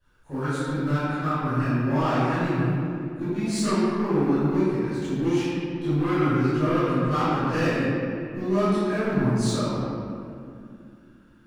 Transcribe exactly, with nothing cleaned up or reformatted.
Horace could not comprehend why anyone could be so cruel and wicked as to wish to murder his darling Papa Day, who loved everyone so.